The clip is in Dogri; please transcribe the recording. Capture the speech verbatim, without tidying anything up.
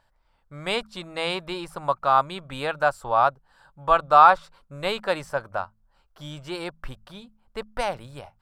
में चेन्नई दी इस मकामी बियर दा सोआद बर्दाश्त नेईं करी सकदा की जे एह् फिक्की ते भैड़ी ऐ।